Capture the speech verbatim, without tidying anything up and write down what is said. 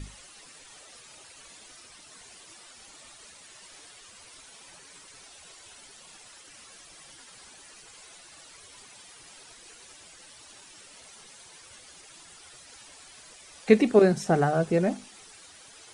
¿Qué tipo de ensalada tiene?